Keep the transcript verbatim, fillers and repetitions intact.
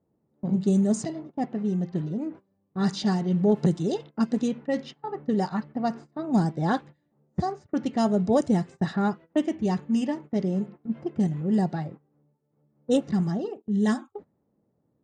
ඔහුගේ නොසැලෙන කැපවීම තුළින් ආචාර්ය බෝපගේ අපගේ ප්‍රජාව තුළ අර්ථවත් සංවාදයක්, සංස්කෘතික අවබෝධයක් සහ ප්‍රගතියක් නිරන්තරයෙන් ඉටි කරනු ලබයි. ඒ තමයි ලං